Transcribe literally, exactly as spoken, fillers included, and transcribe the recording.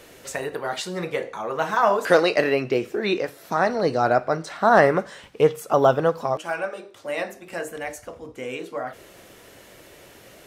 Excited that we're actually gonna get out of the house. Currently editing day three. It finally got up on time. It's eleven o'clock. I'm trying to make plans because the next couple days we're actually